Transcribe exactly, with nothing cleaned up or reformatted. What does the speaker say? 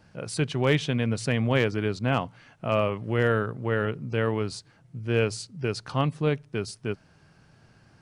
uh, situation in the same way as it is now, uh, where where there was this this conflict, this this